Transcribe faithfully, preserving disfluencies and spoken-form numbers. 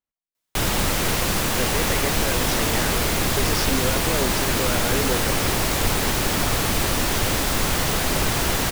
De fet, aquesta senyal és assimilable a un cercle de ràdio molt petit.